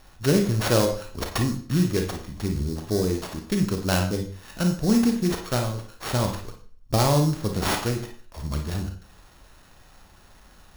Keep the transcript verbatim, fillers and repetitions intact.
Drake himself was too eager to continue his voyage to think of landing, and pointed his prow southward, bound for the Strait of Magellan.